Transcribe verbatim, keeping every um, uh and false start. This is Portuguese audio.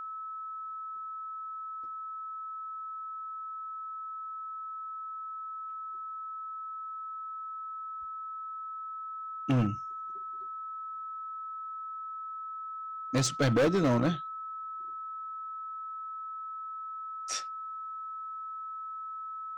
Hum. É Superbad não, né?